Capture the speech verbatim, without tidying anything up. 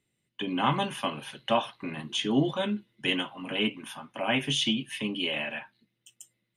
De nammen fan de fertochten en tsjûgen binne om reden fan privacy fingearre.